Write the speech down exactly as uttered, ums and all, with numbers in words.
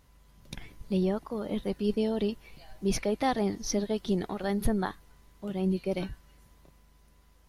Leioako errepide hori bizkaitarren zergekin ordaintzen da, oraindik ere.